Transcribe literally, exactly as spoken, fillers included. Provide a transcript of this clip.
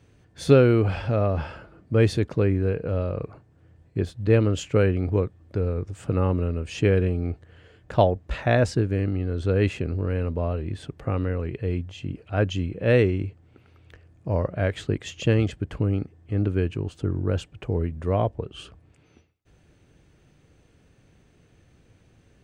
So uh, basically, the, uh, it's demonstrating what the, the phenomenon of shedding called passive immunization, where antibodies, primarily I G A, are actually exchanged between individuals through respiratory droplets.